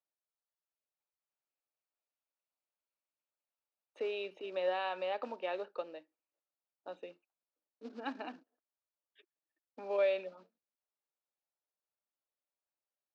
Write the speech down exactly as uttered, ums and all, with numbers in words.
Sí, sí, me da me da como que algo esconde, así. Bueno.